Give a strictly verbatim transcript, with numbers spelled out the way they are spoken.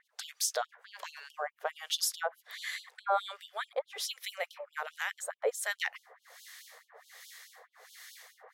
deep stuff, like financial stuff. Um, but one interesting thing that came out of that is that they said that